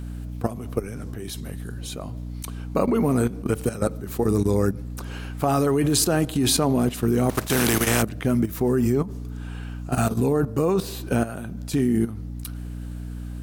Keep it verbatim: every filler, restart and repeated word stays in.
probably put in a pacemaker. So, but we want to lift that up before the Lord. Father, we just thank you so much for the opportunity we have to come before you. Uh, Lord, both uh, to